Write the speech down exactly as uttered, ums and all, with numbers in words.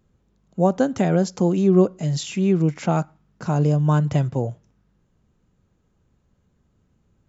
Watten Terrace Toh Yi Road and Sri Ruthra Kaliamman Temple